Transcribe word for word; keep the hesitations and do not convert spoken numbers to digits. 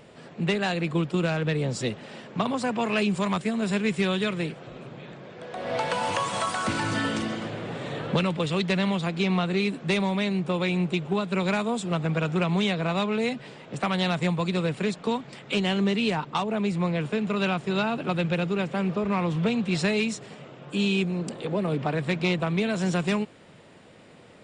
de la agricultura almeriense. Vamos a por la información de servicio, Jordi. Bueno, pues hoy tenemos aquí en Madrid de momento veinticuatro grados, una temperatura muy agradable. Esta mañana hacía un poquito de fresco. En Almería, ahora mismo en el centro de la ciudad, la temperatura está en torno a los veintiséis y, bueno, y parece que también la sensación